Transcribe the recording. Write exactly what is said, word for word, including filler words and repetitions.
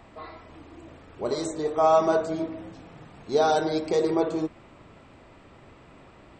والاستقامة يعني كلمة